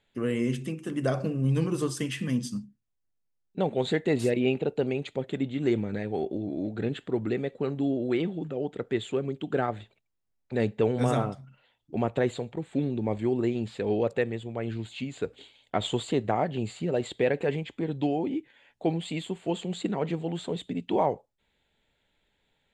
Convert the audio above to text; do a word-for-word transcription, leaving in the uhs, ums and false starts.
Tipo, aí a gente tem que lidar com inúmeros outros sentimentos, né? Não, com certeza. E aí entra também, tipo, aquele dilema, né? O, o, o grande problema é quando o erro da outra pessoa é muito grave, né? Então, uma, Exato. uma traição profunda, uma violência ou até mesmo uma injustiça, a sociedade em si, ela espera que a gente perdoe como se isso fosse um sinal de evolução espiritual.